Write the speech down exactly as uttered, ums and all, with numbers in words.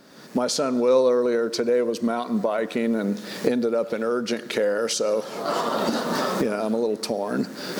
My son Will earlier today was mountain biking and ended up in urgent care, so you know, I'm a little torn.